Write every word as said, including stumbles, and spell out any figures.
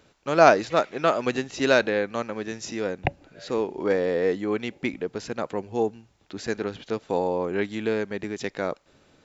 no lah it's not not emergency lah the non emergency one. So where you only pick the person up from home to send to the hospital for regular medical check up.